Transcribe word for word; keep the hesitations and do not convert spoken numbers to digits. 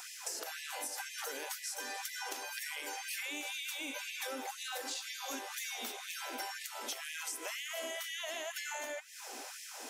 sad secrets, thinking of what you would be just then.